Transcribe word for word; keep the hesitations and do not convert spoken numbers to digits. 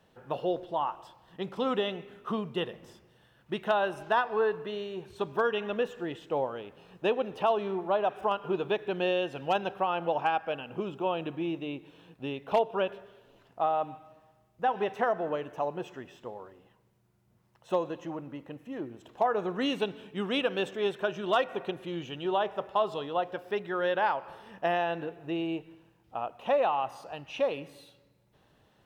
the whole plot, including who did it, because that would be subverting the mystery story. They wouldn't tell you right up front who the victim is and when the crime will happen and who's going to be the, the culprit. Um, that would be a terrible way to tell a mystery story, so that you wouldn't be confused. Part of the reason you read a mystery is because you like the confusion, you like the puzzle, you like to figure it out. And the uh, chaos and chase